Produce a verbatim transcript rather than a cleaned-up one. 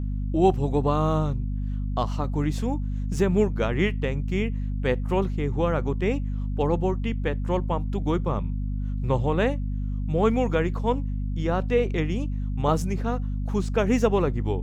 অ' ভগৱান, আশা কৰিছোঁ যে মোৰ গাড়ীৰ টেংকিৰ পেট্ৰল শেষ হোৱাৰ আগতেই পৰৱৰ্তী পেট্ৰল পাম্পটো গৈ পাম। নহ'লে মই মোৰ গাড়ীখন ইয়াতেই এৰি মাজনিশা খোজ কাঢ়ি যাব লাগিব।